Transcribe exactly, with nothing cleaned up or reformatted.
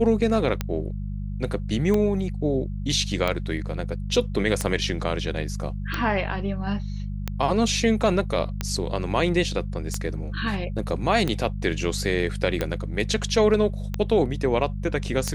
転げながらこうなんか微妙にこう意識があるというか、なんかちょっと目が覚める瞬間あるじゃないですか。はい、あります。あの瞬間なんかそうあの満員電車だったんですけれども、はい、なんか前に立ってる女性ふたりがなんかめちゃくちゃ俺のことを見て笑ってた気がす